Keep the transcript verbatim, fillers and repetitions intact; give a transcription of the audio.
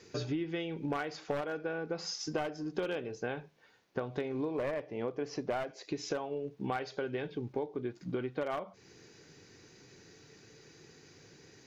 vivem mais fora da, das cidades litorâneas, né? Então tem Lulé, tem outras cidades que são mais para dentro um pouco do, do litoral.